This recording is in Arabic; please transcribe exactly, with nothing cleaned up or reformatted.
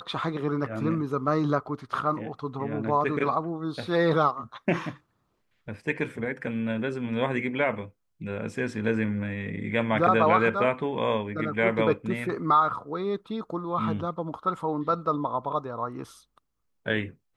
حاجة غير انك تلم يعني زمايلك وتتخانقوا وتضربوا يعني بعض افتكر وتلعبوا في الشارع. افتكر في العيد كان لازم ان الواحد يجيب لعبة. ده اساسي، لازم يجمع كده لعبة العيدية واحدة. بتاعته، اه، ده انا ويجيب كنت لعبة او بتفق اتنين. مع اخواتي كل واحد امم. لعبة مختلفة ونبدل مع بعض يا ريس. ايوه.